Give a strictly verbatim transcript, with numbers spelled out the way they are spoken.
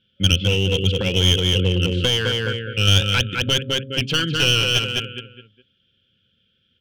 Minnesota was probably a little unfair. Uh, I, but, but in terms of